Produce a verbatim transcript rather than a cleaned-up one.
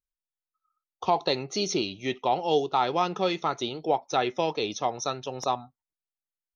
確定支持粵港澳大灣區發展國際科技創新中心